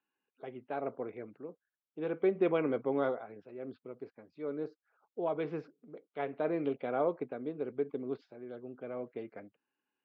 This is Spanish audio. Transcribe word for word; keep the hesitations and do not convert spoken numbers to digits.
la guitarra, por ejemplo, y de repente, bueno, me pongo a, a ensayar mis propias canciones, o a veces me- cantar en el karaoke también, de repente me gusta salir a algún karaoke y cantar.